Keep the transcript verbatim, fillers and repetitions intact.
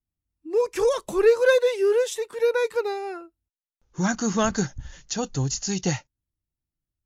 もう今日はこれぐらいで許してくれないかな。ふわくふわく、ちょっと落ち着いて。